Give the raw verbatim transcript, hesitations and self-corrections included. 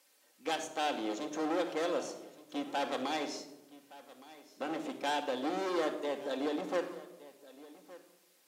gastar ali. A gente olhou aquelas que estava mais danificada ali, ali, ali foi